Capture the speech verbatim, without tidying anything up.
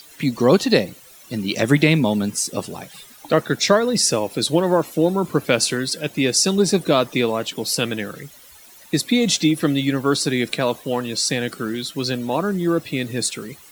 you grow today in the everyday moments of life. Doctor Charlie Self is one of our former professors at the Assemblies of God Theological Seminary. His P H D from the University of California, Santa Cruz was in modern European history,